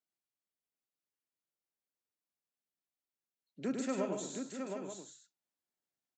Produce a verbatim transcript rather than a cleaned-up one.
دود فيفروس دود فيفروس